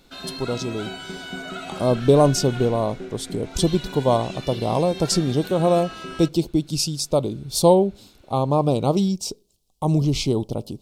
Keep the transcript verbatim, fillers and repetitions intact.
podařili a bilance byla prostě přebytková a tak dále, tak si mi řekl, hele, teď těch pět tisíc tady jsou a máme je navíc a můžeš je utratit.